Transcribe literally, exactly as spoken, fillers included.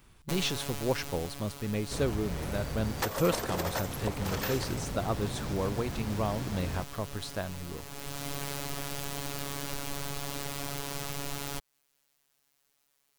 Niches for wash bowls must be made so roomy that when the first comers have taken their places, the others who are waiting around may have proper standing room.